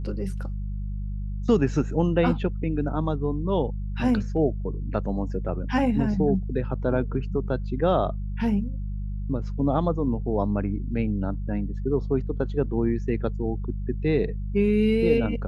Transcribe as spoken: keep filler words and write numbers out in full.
ことですか？そうです、そうです。オンラインショッピングの Amazon のなんか倉庫だと思うんですよ、多分。はいはいはい、その倉庫で働く人たちが、はい、まあそこの Amazon の方はあんまりメインになってないんですけど、そういう人たちがどういう生活を送ってて、で、なんか